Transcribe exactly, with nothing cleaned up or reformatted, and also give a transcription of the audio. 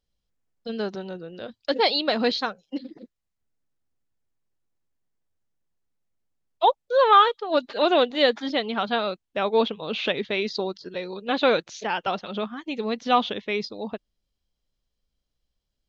真的真的真的，而且医美会上瘾。哦，真的吗？我我怎么记得之前你好像有聊过什么水飞梭之类的，我那时候有吓到，想说哈，你怎么会知道水飞梭很？